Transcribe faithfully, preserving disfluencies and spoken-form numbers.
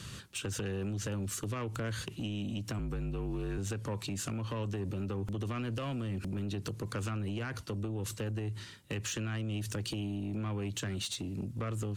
przez muzeum w Suwałkach i, i tam będą z epoki samochody, będą budowane domy, będzie to pokazane, jak to było wtedy, przynajmniej w takiej małej części. Bardzo